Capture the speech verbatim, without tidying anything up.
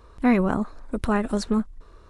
"Very well," replied Ozma.